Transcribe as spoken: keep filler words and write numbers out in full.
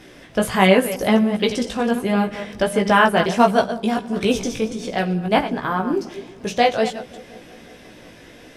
Das heißt, ähm, richtig toll, dass ihr, dass ihr da seid. Ich hoffe, ihr habt einen richtig, richtig ähm, netten Abend. Bestellt euch